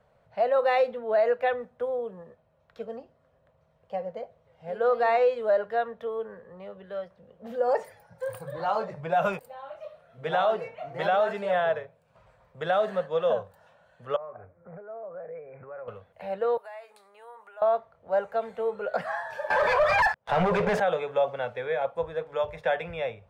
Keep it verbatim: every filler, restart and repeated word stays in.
Hello guys welcome to क्यों नहीं क्या कहते हैं hello guys welcome to new blouse blouse blouse blouse blouse blouse नहीं यार ब्लाउज मत बोलो ब्लॉग ब्लॉग अरे दोबारा बोलो hello guys new blog welcome to blog. हमको कितने साल हो गए ब्लॉग बनाते हुए, आपको अभी तक ब्लॉग की स्टार्टिंग नहीं आई।